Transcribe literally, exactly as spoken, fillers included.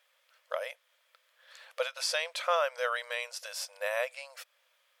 right? But at the same time, there remains this nagging